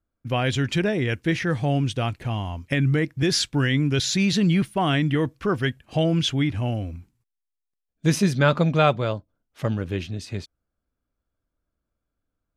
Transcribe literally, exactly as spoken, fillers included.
Advisor today at Fisher Homes dot com and make this spring the season you find your perfect home sweet home. This is Malcolm Gladwell from Revisionist History.